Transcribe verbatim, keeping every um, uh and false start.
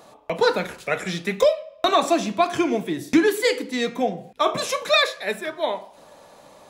Papa, t'as cru que j'étais con? Non, non, ça, j'ai pas cru, mon fils. Je le sais que t'es con. En plus, je me clash. Eh, c'est bon.